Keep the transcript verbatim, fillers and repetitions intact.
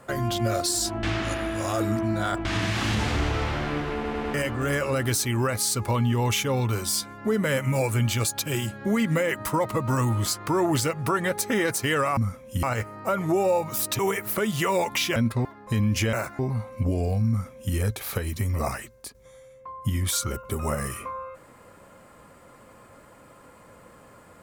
Kindness. A great legacy rests upon your shoulders. We make more than just tea. We make proper brews. Brews that bring a tear to your arm and warmth to it for Yorkshire. Gentle, in gentle, warm, yet fading light. You slipped away.